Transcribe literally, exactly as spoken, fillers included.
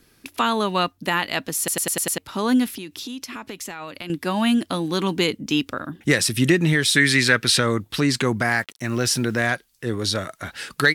follow up that episode, pulling a few key topics out and going a little bit deeper. Yes, if you didn't hear Susie's episode, please go back and listen to that. It was a, a great